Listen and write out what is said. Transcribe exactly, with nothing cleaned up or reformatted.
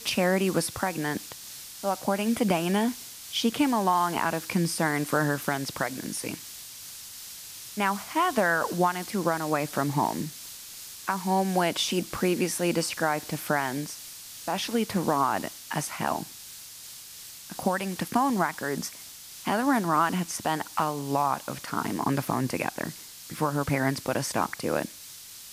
Charity was pregnant. Well, according to Dana, she came along out of concern for her friend's pregnancy. Now, Heather wanted to run away from home, a home which she'd previously described to friends, especially to Rod, as hell. According to phone records, Heather and Rod had spent a lot of time on the phone together before her parents put a stop to it.